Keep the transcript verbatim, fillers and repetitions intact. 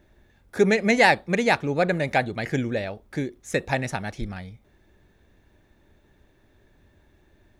คือไม่ไม่อยากไม่ได้อยากรู้ว่าดำเนินการอยู่ไหมคือรู้แล้วคือเสร็จภายในสามนาทีไหม